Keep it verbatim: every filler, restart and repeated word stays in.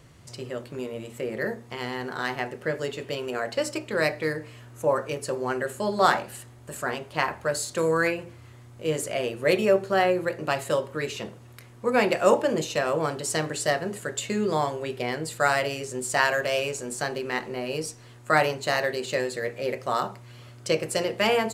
Tea Hill Community Theater, and I have the privilege of being the artistic director for It's a Wonderful Life. The Frank Capra story is a radio play written by Philip Grecian. We're going to open the show on December seventh for two long weekends, Fridays and Saturdays and Sunday matinees. Friday and Saturday shows are at eight o'clock. Tickets in advance